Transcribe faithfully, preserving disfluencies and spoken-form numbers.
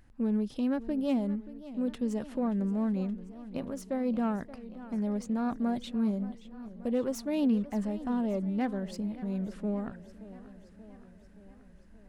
When we came up again, which was at four in the morning, it was very dark, and there was not much wind, but it was raining as I thought I had never seen it rain before.